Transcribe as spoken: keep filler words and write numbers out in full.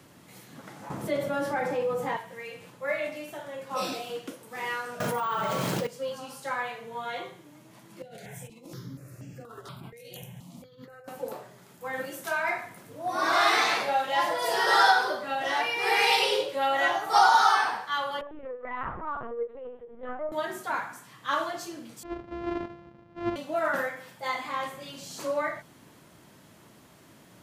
Since most of our tables have three, we're going to do something called a round robin, which means you start at one, go to two, go to three, then go to four. Where do we start? One, go to two, go to three, go to four. I want you to round robin, which means number one starts. I want you to a word that has these short